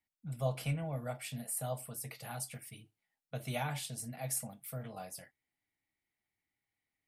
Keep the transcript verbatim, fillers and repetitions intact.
The volcano eruption itself was a catastrophe, but the ash is an excellent fertilizer.